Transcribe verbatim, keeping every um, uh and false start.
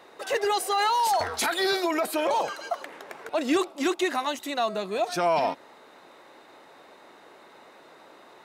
이렇게 늘었어요. 자기는 놀랐어요. 아니 이렇게, 이렇게 강한 슈팅이 나온다고요? 자.